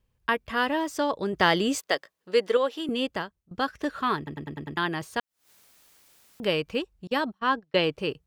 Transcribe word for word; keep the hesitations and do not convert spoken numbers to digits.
अठारह सौ उनतालीस तक विद्रोही नेता बख्त ख़ान नानासाब मारे गए थे या भाग गए थे।